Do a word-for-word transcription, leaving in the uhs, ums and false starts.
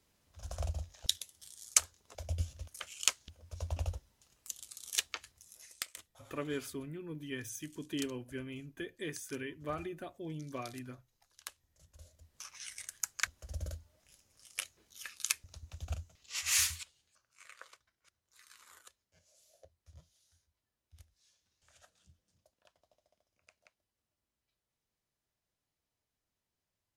Attraverso ognuno di essi poteva ovviamente essere valida o invalida.